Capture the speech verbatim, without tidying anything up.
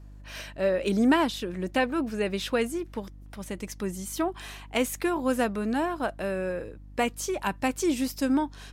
Euh, et l'image, le tableau que vous avez choisi pour, pour cette exposition, est-ce que Rosa Bonheur euh, pâtit, a pâti justement